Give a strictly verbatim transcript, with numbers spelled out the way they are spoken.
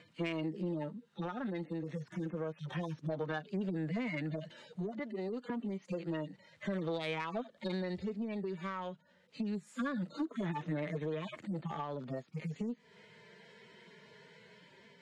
And, you know, a lot of mentioned this is controversial past, blah, blah, blah, even then, but what did the new company statement kind of lay out? And then taking into how his son, Cooper Hefner, is reacting to all of this, because he